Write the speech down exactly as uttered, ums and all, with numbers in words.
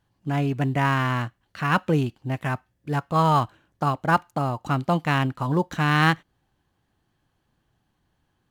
ในบรรดาค้าปลีกนะครับแล้วก็ตอบรับต่อความต้องการของลูกค้า